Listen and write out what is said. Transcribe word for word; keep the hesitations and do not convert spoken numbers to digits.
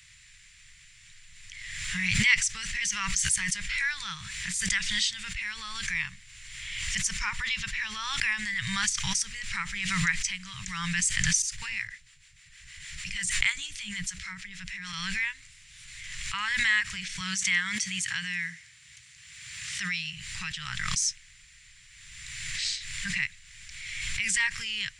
All right, next, both pairs of opposite sides are parallel. That's the definition of a parallelogram. If it's the property of a parallelogram, then it must also be the property of a rectangle, a rhombus, and a square. Because anything that's a property of a parallelogram automatically flows down to these other three quadrilaterals. Okay. Exactly